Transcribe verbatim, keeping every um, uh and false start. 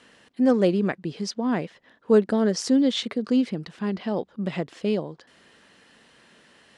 and the lady might be his wife, who had gone as soon as she could leave him to find help, but had failed.